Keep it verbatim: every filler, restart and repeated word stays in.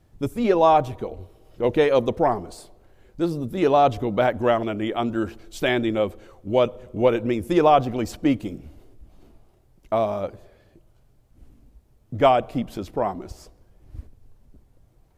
The theological, okay, of the promise. This is the theological background and the understanding of what, what it means. Theologically speaking, uh, God keeps his promise.